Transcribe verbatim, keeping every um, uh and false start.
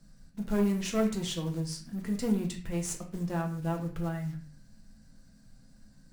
Napoleon shrugged his shoulders and continued to pace up and down without replying.